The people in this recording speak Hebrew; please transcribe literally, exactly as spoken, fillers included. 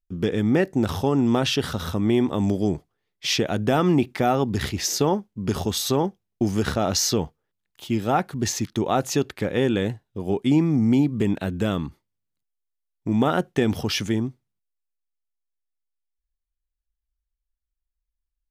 באמת נכון מה שחכמים אמרו, שאדם ניכר בכיסו, בחוסו ובכעסו, כי רק בסיטואציות כאלה רואים מי בן אדם. ומה אתם חושבים?